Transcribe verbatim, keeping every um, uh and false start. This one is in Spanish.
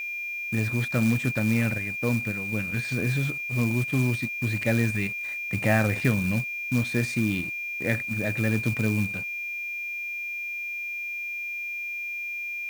les gusta mucho también el reggaetón, pero bueno, esos, esos son los gustos musicales de, de cada región, ¿no? No sé si aclaré tu pregunta.